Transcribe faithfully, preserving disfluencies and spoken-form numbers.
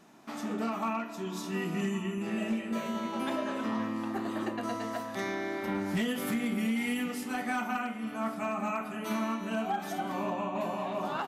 to the heart to see. It feels like a hard knock, a heart can never stop.